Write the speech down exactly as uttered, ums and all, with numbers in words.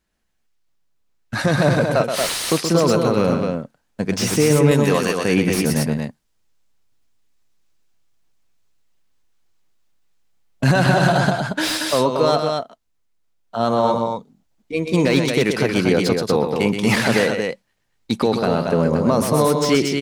そっちの方が多分、なんか時勢の面では絶対いいですよね。僕は、あの、現金が生きてる限りはちょっと現金派で行こうかなって思います。まあ、そのうち、